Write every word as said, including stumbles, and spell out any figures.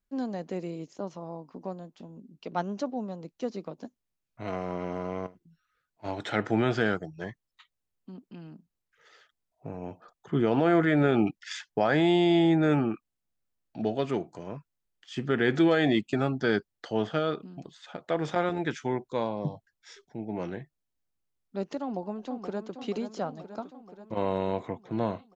쓰는 애들이 있어서 그거는 좀 이렇게 만져보면 느껴지거든. 아, 아, 잘 보면서 해야겠네. 음, 음. 어, 그리고 연어 요리는 와인은 뭐가 좋을까? 집에 레드 와인이 있긴 한데 더 사야, 음. 뭐 사- 따로 사려는 게 좋을까 궁금하네. 레드랑 먹으면 좀 그래도 비리지 않을까? 아, 그렇구나.